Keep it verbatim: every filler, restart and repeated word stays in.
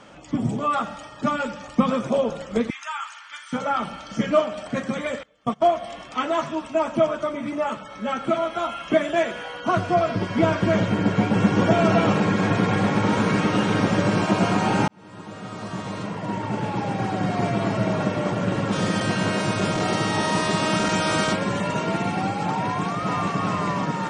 תוכרע כאן ברחוב. מדינה, ממשלה, שלא תציית בחוק, אנחנו נעצור את המדינה, נעצור אותה באמת, הכל יעצר.